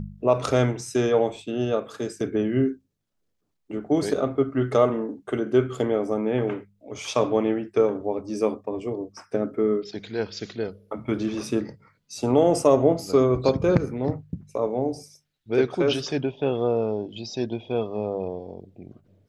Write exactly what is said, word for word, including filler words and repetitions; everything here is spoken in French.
L'après-midi, c'est amphi, après c'est B U. Du coup, c'est Oui. un peu plus calme que les deux premières années où, où je charbonnais huit heures, voire dix heures par jour. C'était un peu, C'est clair, c'est clair. un peu difficile. Sinon, ça avance euh, D'accord, ta c'est clair. thèse, non? Ça avance. T'es Ben écoute, presque. j'essaie de faire, euh, j'essaie de faire euh,